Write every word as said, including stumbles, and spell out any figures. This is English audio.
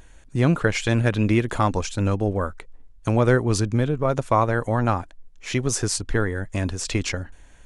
The young Christian had indeed accomplished a noble work, and whether it was admitted by the father or not, she was his superior and his teacher.